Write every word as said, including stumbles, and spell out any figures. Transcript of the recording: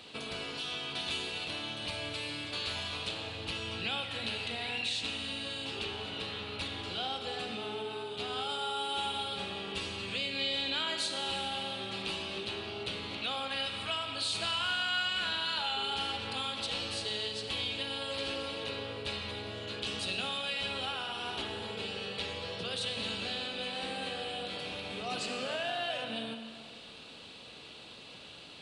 Nothing against you, love in my heart, really nice love, known it from the start. Conscience is eager to know your life, pushing the limit, 'cause you're